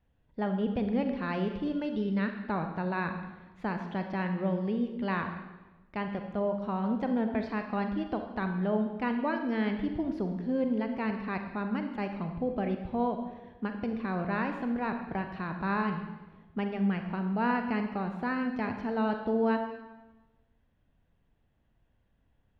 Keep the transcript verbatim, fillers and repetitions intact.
เหล่านี้เป็นเงื่อนไขที่ไม่ดีนักต่อตลาดศาสตราจารย์โรลลี่กล่าวการเติบโตของจำนวนประชากรที่ตกต่ำลงการว่างงานที่พุ่งสูงขึ้นและการขาดความมั่นใจของผู้บริโภคมักเป็นข่าวร้ายสำหรับราคาบ้านมันยังหมายความว่าการก่อสร้างจะชะลอตัว